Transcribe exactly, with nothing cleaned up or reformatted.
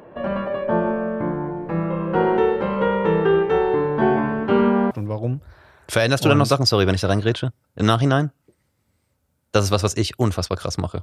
Und warum? Veränderst du Und dann noch Sachen, sorry, wenn ich da reingrätsche, im Nachhinein? Das ist was, was ich unfassbar krass mache.